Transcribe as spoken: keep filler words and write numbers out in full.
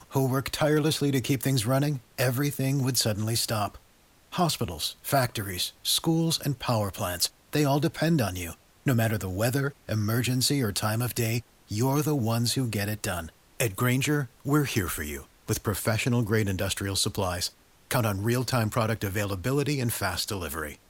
who work tirelessly to keep things running, everything would suddenly stop. Hospitals, factories, schools, and power plants, they all depend on you. No matter the weather, emergency, or time of day, you're the ones who get it done. At Grainger, we're here for you with professional-grade industrial supplies. Count on real-time product availability and fast delivery.